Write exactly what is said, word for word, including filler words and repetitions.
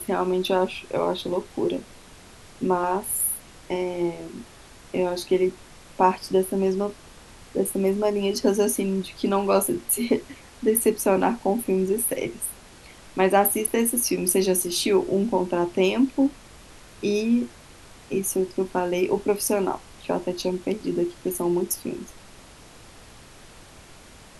Realmente eu acho, eu acho loucura. Mas é, eu acho que ele parte dessa mesma, dessa mesma linha de raciocínio de que não gosta de se decepcionar com filmes e séries. Mas assista esses filmes. Você já assistiu Um Contratempo e esse outro que eu falei, O Profissional, que eu até tinha me perdido aqui, porque são muitos filmes.